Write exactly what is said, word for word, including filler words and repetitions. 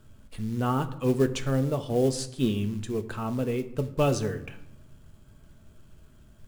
cannot overturn the whole scheme to accommodate the buzzard.